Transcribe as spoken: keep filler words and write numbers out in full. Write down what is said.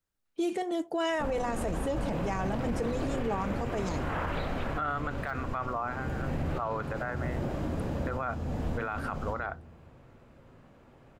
พี่ก็นึกว่าเวลาใส่เสื้อแขนยาวแล้วมันจะไม่ยิ่งร้อนเข้าไปใหญ่เออมันกันความร้อนฮะเราจะได้ไม่เรียกว่าเวลาขับรถอะ